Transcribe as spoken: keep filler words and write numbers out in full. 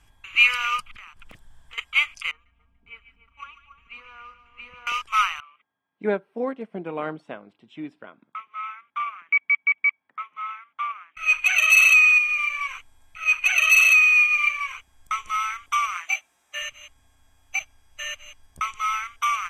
zero steps. The distance is zero point zero zero miles. You have four different alarm sounds to choose from. Alarm on. Alarm on. Alarm on. Alarm on.